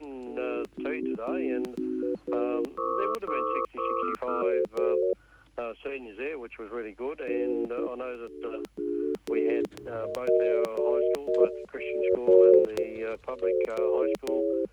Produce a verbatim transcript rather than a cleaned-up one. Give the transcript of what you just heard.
Uh, two today, and um, there would have been sixty, sixty-five uh, uh, seniors there, which was really good. And uh, I know that uh, we had uh, both our high schools, both the Christian school and the uh, public uh, high school,